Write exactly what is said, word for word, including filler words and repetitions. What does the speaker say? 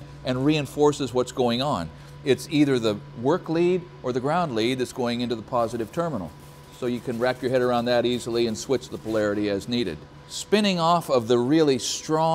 and reinforces what's going on. It's either the work lead or the ground lead that's going into the positive terminal. So you can wrap your head around that easily and switch the polarity as needed. Spinning off of the really strong